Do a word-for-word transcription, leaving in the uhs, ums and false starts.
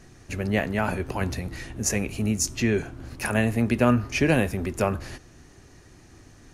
Netanyahu pointing and saying he needs Dieu. Can anything be done? Should anything be done?